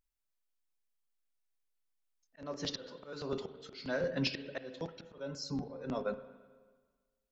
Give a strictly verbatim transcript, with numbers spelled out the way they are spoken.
Ändert sich der äußere Druck zu schnell, entsteht eine Druckdifferenz zum Inneren.